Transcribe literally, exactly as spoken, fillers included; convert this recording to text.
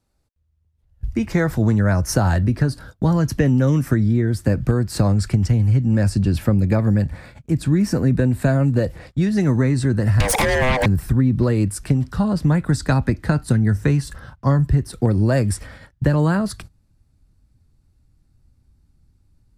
Be careful when you're outside because while it's been known for years that bird songs contain hidden messages from the government, it's recently been found that using a razor that has more than three blades can cause microscopic cuts on your face, armpits, or legs that allows